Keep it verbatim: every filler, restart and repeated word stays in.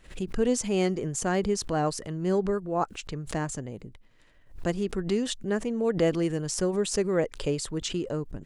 He put his hand inside his blouse, and Milburgh watched him fascinated. But he produced nothing more deadly than a silver cigarette case, which he opened.